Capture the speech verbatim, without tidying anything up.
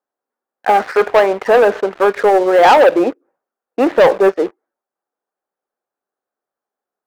After playing tennis in virtual reality, he felt dizzy.